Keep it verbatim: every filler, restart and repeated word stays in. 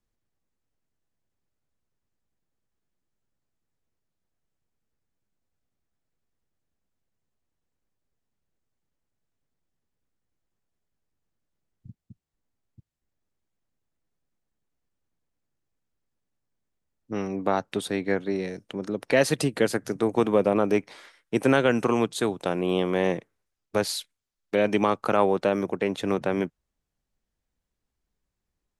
हम्म बात तो सही कर रही है। तो मतलब कैसे ठीक कर सकते, तू खुद बताना। देख, इतना कंट्रोल मुझसे होता नहीं है। मैं बस, मेरा दिमाग खराब होता है, मेरे को टेंशन होता है। मैं